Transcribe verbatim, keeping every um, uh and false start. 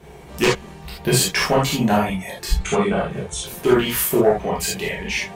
Yep. This is twenty-nine hits. twenty-nine hits. thirty-four points of damage.